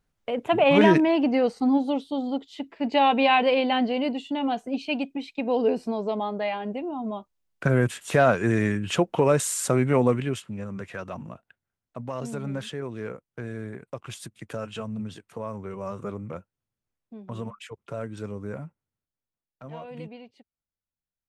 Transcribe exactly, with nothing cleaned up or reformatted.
E, tabii Böyle eğlenmeye gidiyorsun. Huzursuzluk çıkacağı bir yerde eğleneceğini düşünemezsin. İşe gitmiş gibi oluyorsun o zaman da yani, değil mi ama? evet ya, e, çok kolay samimi olabiliyorsun yanındaki adamla. Ha, Hı Bazılarında hı. şey oluyor, e, akustik gitar, canlı müzik falan oluyor bazılarında. Hı O zaman hı. çok daha güzel oluyor. Ya Ama bir öyle biri çık.